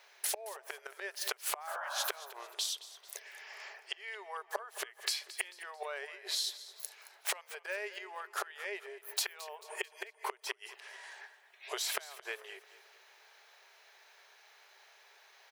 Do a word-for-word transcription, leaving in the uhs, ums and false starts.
forth in the midst of fiery stones. You were perfect in your ways from the day you were created till iniquity was found in you.